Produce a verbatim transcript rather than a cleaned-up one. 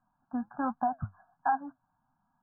de Cléopâtre arrive